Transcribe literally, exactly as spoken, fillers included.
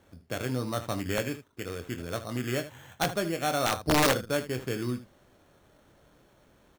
terrenos más familiares, quiero decir, de la familia, hasta llegar a la puerta, que es el último